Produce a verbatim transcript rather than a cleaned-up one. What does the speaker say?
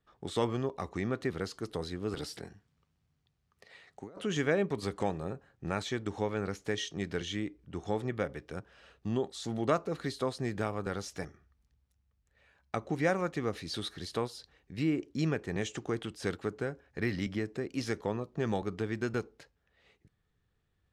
особено ако имате връзка с този възрастен. Когато живеем под закона, нашия духовен растеж ни държи духовни бебета, но свободата в Христос ни дава да растем. Ако вярвате в Исус Христос, вие имате нещо, което църквата, религията и законът не могат да ви дадат.